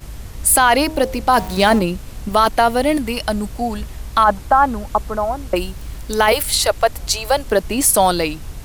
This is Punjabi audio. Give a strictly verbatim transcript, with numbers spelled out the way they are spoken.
ਸਾਰੇ ਪ੍ਰਤੀਭਾਗੀਆਂ ਨੇ ਵਾਤਾਵਰਣ ਦੇ ਅਨੁਕੂਲ ਆਦਤਾਂ ਨੂੰ ਅਪਣਾਉਣ ਲਈ ਲਾਈਫ ਸ਼ਪਥ ਜੀਵਨ ਪ੍ਰਤੀ ਸਹੁੰ ਲਈ।